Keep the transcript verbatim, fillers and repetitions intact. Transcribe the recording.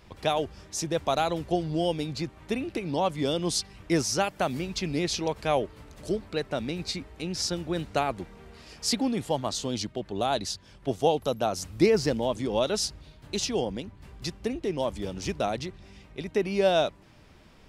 No local, se depararam com um homem de trinta e nove anos, exatamente neste local, completamente ensanguentado. Segundo informações de populares, por volta das dezenove horas, este homem, de trinta e nove anos de idade, ele teria